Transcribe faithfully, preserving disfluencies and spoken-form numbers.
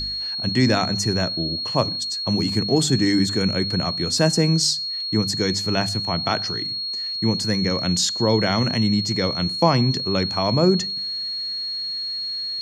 and do that until they're all closed. And what you can also do is go and open up your settings. You want to go to the left and find battery. You want to then go and scroll down, and you need to go and find low power mode.